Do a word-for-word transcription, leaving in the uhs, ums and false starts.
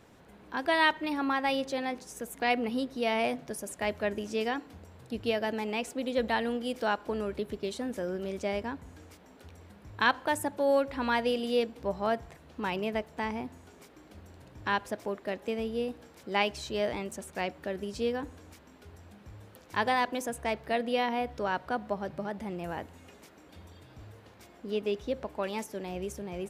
अगर आपने हमारा ये चैनल सब्सक्राइब नहीं किया है तो सब्सक्राइब कर दीजिएगा, क्योंकि अगर मैं नेक्स्ट वीडियो जब डालूँगी तो आपको नोटिफिकेशन ज़रूर मिल जाएगा। आपका सपोर्ट हमारे लिए बहुत मायने रखता है। आप सपोर्ट करते रहिए, लाइक शेयर एंड सब्सक्राइब कर दीजिएगा। अगर आपने सब्सक्राइब कर दिया है तो आपका बहुत बहुत धन्यवाद। ये देखिए पकौड़ियाँ सुनहरी सुनहरी